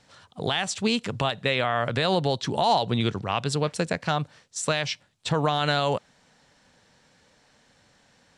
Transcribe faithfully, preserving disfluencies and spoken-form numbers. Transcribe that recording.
last week, but they are available to all when you go to rob is a website dot com slash Toronto.